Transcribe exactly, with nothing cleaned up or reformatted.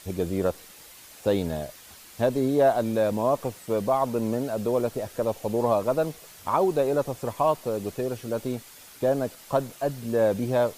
في جزيرة سيناء. هذه هي المواقف بعض من الدول التي أكدت حضورها غدا. عودة إلى تصريحات جوتيريش التي كان قد أدلى بها